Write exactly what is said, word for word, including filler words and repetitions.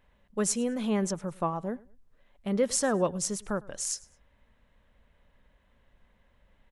Was he in the hands of her father? And if so, what was his purpose?